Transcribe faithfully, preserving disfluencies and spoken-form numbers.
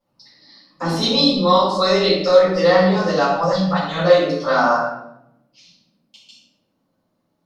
Asimismo, fue director literario de la Moda Española Ilustrada.